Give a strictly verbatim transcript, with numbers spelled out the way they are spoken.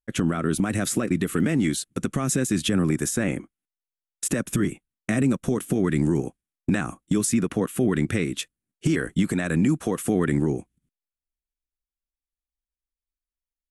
Spectrum routers might have slightly different menus, but the process is generally the same. Step three. Adding a port forwarding rule. Now, you'll see the port forwarding page. Here, you can add a new port forwarding rule.